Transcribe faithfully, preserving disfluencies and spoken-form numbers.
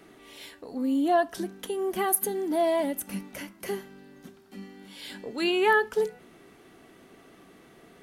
We are clicking castanets, c-c-c. We are click.